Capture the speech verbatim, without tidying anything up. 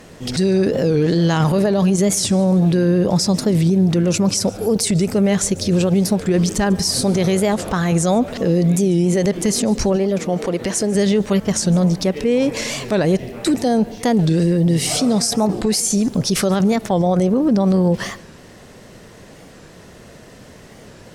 de euh, la revalorisation de, en centre-ville de logements qui sont au-dessus des commerces et qui aujourd'hui ne sont plus habitables. Ce sont des réserves par exemple, euh, des adaptations pour les logements pour les personnes âgées ou pour les personnes handicapées. Voilà, il y a tout un tas de, de financements possibles. Donc il faudra venir prendre rendez-vous dans nos